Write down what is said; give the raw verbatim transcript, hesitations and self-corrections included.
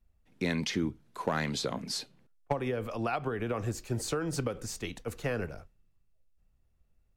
into crime zones. Poilievre elaborated on his concerns about the state of Canada.